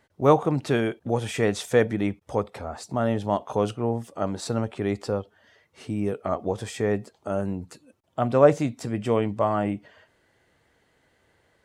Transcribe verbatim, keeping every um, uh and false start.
Welcome to Watershed's February podcast. My name is Mark Cosgrove. I'm the cinema curator here at Watershed, and I'm delighted to be joined by